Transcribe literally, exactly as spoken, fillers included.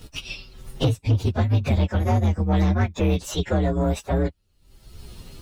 Es principalmente recordada como la amante del psicólogo estadounidense